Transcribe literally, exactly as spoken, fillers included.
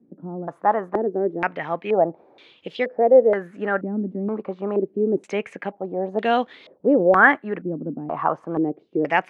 to call us. That is that is our job to help you. And if your credit is, you know, down the drain because you made a few mistakes a couple years ago, we want you to be able to buy a house in the next year. That's